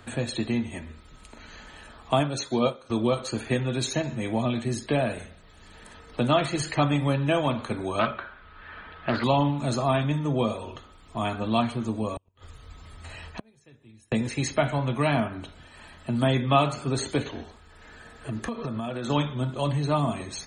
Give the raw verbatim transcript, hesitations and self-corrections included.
manifested in him. I must work the works of him that has sent me while it is day. The night is coming when no one can work. As long as I am in the world, I am the light of the world. Having said these things, he spat on the ground and made mud for the spittle, and put the mud as ointment on his eyes,